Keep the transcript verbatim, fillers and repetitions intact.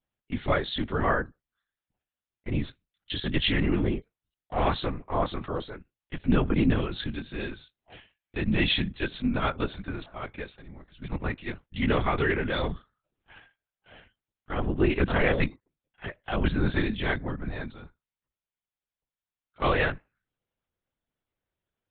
He flies super hard. And he's just a genuinely awesome, awesome person. If nobody knows who this is, then they should just not listen to this podcast anymore because we don't like you. Do you know how they're going to know? Probably. It's, I think I, I was going to say the Jaguar Bonanza. Oh, yeah.